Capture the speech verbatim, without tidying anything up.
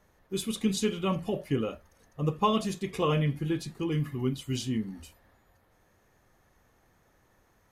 This was considered unpopular, and the party's decline in political influence resumed.